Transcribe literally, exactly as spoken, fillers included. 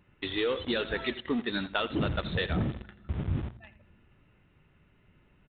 divisió i els equips continentals la tercera.